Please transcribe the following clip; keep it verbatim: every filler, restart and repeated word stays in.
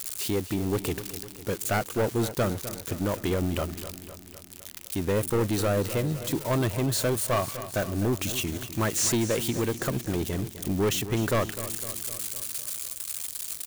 He had been wicked, but that what was done could not be undone. He therefore desired him to honour him so far that the multitude might see that he would accompany him in worshipping God.